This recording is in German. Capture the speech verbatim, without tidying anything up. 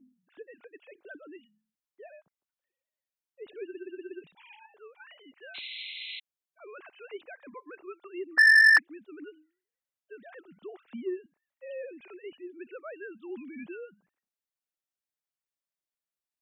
Ich check's einfach nicht. Ja. Ich will so Alter. Aber man hat schon echt gar keinen Bock mehr drüber zu reden. Ich will zumindest. Das ist einfach so viel. Äh, schon echt mittlerweile so müde.